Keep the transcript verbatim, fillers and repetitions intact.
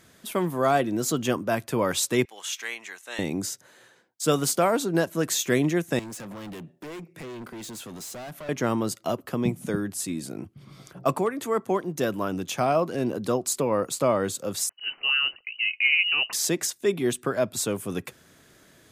It's from Variety, and this will jump back to our staple Stranger Things. So the stars of Netflix Stranger Things have landed big pay increases for the sci-fi drama's upcoming third season. According to a report in Deadline, the child and adult star stars of six figures per episode for the